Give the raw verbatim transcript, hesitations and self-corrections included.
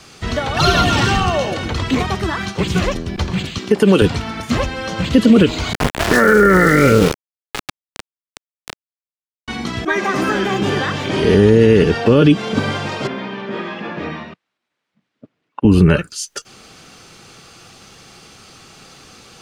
Hit them with it. Hit them with it. Yeah, buddy. Who's next?